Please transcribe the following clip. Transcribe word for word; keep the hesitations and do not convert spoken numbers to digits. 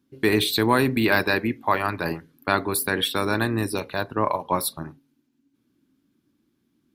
به اشتباه بیادبی پایان دهیم و گسترش دادن نزاکت را آغاز کنیم.